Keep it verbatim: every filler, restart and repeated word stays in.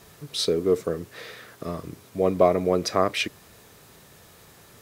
So go from um, one bottom, one top.